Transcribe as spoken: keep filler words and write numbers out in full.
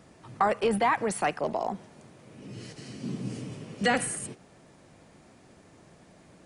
Are, is that recyclable? That's